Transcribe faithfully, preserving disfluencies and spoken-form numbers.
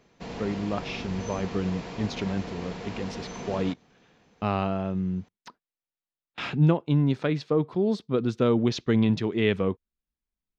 very lush and vibrant instrumental against this quite um, not in your face vocals, but as though whispering into your ear vocals.